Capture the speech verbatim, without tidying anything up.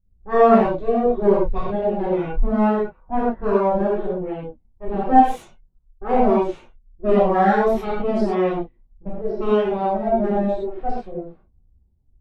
I do hope that none of them are poor or cruel or hungry. Regardless, I wish they were as happy as I, because they are my little brothers and sisters.